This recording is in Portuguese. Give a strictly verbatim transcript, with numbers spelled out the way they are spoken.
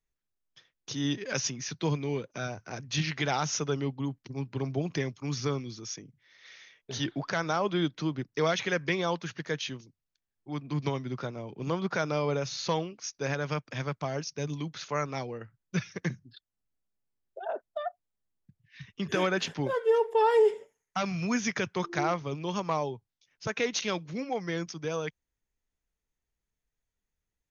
que, assim, se tornou a, a desgraça do meu grupo por um, por um bom tempo, uns anos, assim. Que o canal do YouTube, eu acho que ele é bem autoexplicativo, o, o nome do canal. O nome do canal era Songs That Have a, have a Part That Loops for an Hour. Então era tipo... É meu pai! A música tocava normal. Só que aí tinha algum momento dela